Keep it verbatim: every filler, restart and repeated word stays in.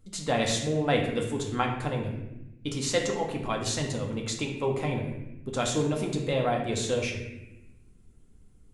Today a small lake at the foot of Mount Cunningham. It is said to occupy the centre of an extinct volcano, but I saw nothing to bear out the assertion.